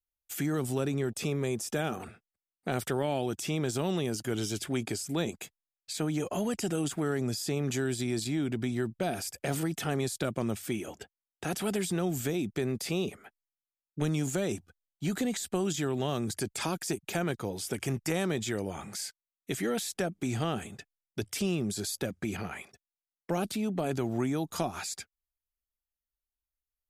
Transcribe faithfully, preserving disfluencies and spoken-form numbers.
Fear of letting your teammates down. After all, a team is only as good as its weakest link, so you owe it to those wearing the same jersey as you to be your best every time you step on the field. That's why there's no vape in team. When you vape, you can expose your lungs to toxic chemicals that can damage your lungs. If you're a step behind, the team's a step behind. Brought to you by The Real Cost.